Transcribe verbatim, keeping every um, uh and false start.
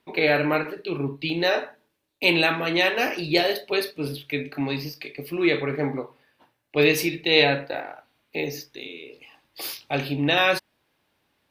que armarte tu rutina en la mañana y ya después, pues, que como dices, que, que fluya. Por ejemplo, puedes irte hasta, este, al gimnasio,